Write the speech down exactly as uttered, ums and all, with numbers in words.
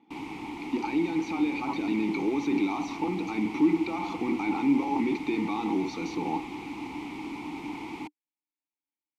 Die Eingangshalle hatte eine große Glasfront, ein Pultdach und ein Anbau mit dem Bahnhofsrestaurant.